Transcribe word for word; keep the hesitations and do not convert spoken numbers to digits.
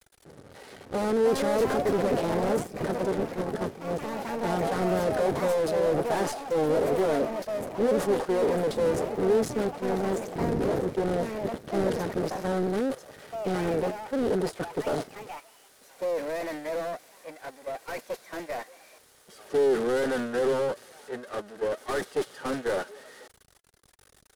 And we tried a couple different cameras, a couple different camera companies, and found that GoPros are the best for what we're doing. Beautiful clear images, really small cameras, and what we're doing, camera trackers time night, and they're pretty indestructible. Steve, we're in the middle in, of the Arctic tundra. Steve, we're in the middle in, of the Arctic tundra.